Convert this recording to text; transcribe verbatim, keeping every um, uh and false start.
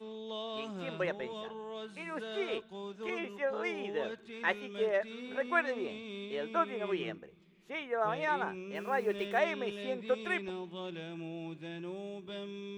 ¿Quién voy a pensar? Era usted, que es el líder. Así que recuerde bien, el dos de noviembre, seis de la mañana, en Radio T K M ciento tres.